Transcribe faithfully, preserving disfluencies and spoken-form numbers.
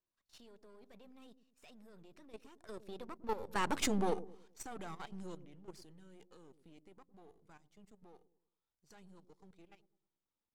Chiều tối và đêm nay sẽ ảnh hưởng đến các nơi khác ở phía Đông Bắc Bộ và Bắc Trung Bộ. Sau đó ảnh hưởng đến một số nơi ở phía Tây Bắc Bộ và Trung Trung Bộ. Do ảnh hưởng của không khí lạnh,